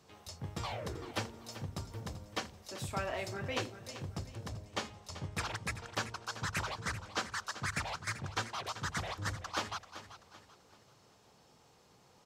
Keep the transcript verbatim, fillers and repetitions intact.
Let's try that over a beat.